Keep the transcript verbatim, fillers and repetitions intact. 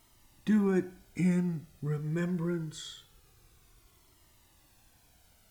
Do it in remembrance